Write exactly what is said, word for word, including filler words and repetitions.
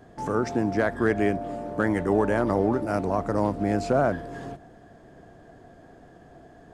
First, and Jack Ridley would bring the door down, hold it, and I'd lock it on from the inside.